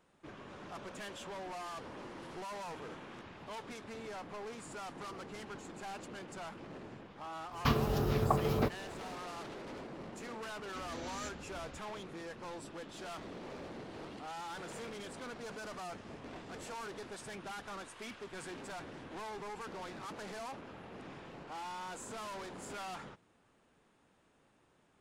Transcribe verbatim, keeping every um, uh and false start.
a potential uh, blowover. O P P uh, police uh, from the Cambridge detachment uh, uh, are all the same as our uh, two rather uh, large uh, towing vehicles, which uh, uh, I'm assuming it's going to be a bit of a, a chore to get this thing back on its feet because it uh, rolled over going up a hill. Uh, so it's uh,